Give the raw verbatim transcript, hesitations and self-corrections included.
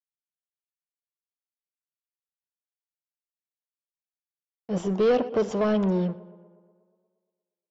сбер позвони